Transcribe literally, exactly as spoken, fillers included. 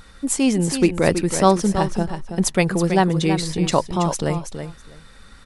Season the sweetbreads with salt and pepper and sprinkle with lemon juice and chopped parsley.